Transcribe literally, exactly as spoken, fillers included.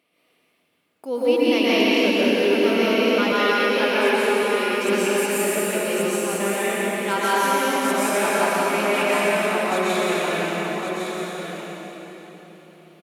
Covid nineteen